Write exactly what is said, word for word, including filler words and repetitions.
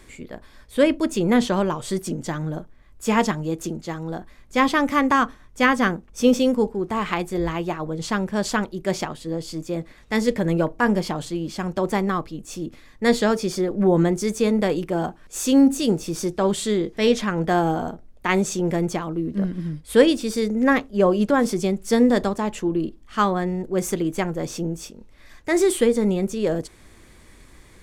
绪的。所以不仅那时候老师紧张了，家长也紧张了，加上看到家长辛辛苦苦带孩子来雅文上课上一个小时的时间，但是可能有半个小时以上都在闹脾气，那时候其实我们之间的一个心境其实都是非常的担心跟焦虑的。嗯嗯，所以其实那有一段时间真的都在处理浩恩、威斯利这样的心情。但是随着年纪而